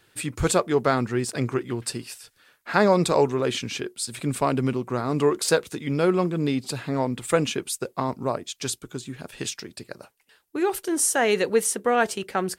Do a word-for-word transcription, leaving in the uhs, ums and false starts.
if you put up your boundaries and grit your teeth. Hang on to old relationships if you can find a middle ground, or accept that you no longer need to hang on to friendships that aren't right just because you have history together. We often say that with sobriety comes